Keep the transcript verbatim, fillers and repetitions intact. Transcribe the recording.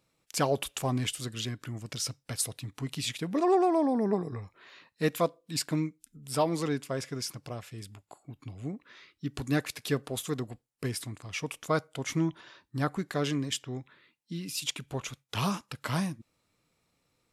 цялото това нещо загрежение, примерно вътре са петстотин плики и всичките е това искам, само заради това иска да си направя Facebook отново и под някакви такива постове да го пействам това, защото това е точно някой каже нещо и всички почват, да, така е.